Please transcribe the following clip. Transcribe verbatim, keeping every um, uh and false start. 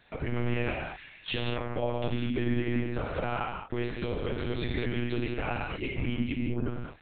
La primavera c'è un rapporto di bellezza tra questo servizio di carta e quindi una